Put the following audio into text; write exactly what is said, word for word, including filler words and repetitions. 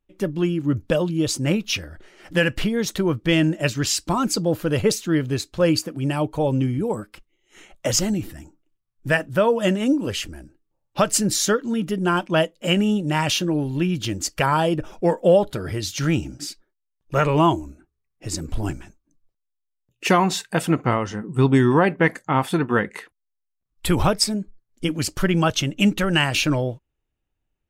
predictably rebellious nature that appears to have been as responsible for the history of this place that we now call New York as anything. That though an Englishman, Hudson certainly did not let any national allegiance guide or alter his dreams, let alone his employment. Chance, even een pauze. We'll be right back after the break. To Hudson, it was pretty much an international